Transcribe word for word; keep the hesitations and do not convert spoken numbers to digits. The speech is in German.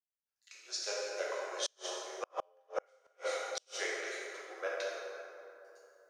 Gibt es denn in der Kommission überhaupt öffentliche Dokumente?